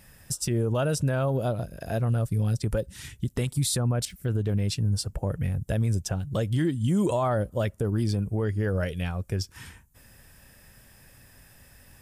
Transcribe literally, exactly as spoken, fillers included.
to let us know. Uh, I don't know if you want us to, but you, thank you so much for the donation and the support, man. That means a ton. Like you, you are like the reason we're here right now, because